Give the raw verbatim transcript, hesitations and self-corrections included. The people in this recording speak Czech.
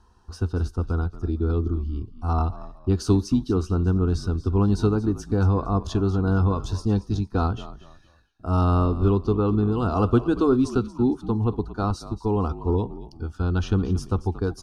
se Verstappena, který dojel druhý. A jak soucítil s Landem Norrisem, to bylo něco tak lidského a přirozeného a přesně jak ty říkáš, a bylo to velmi milé. Ale pojďme to ve výsledku v tomhle podcastu Kolo na kolo, v našem Insta Pocket